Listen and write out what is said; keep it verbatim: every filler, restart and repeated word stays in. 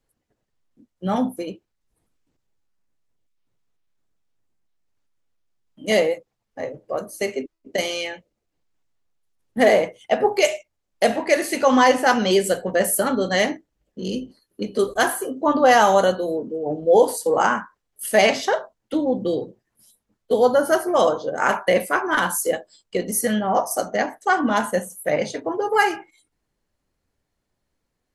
Não vê. É, é, pode ser que tenha. É, é porque é porque eles ficam mais à mesa conversando, né? E, e tudo. Assim, quando é a hora do, do almoço lá, fecha tudo, todas as lojas, até farmácia. Que eu disse, nossa, até a farmácia se fecha. Quando vai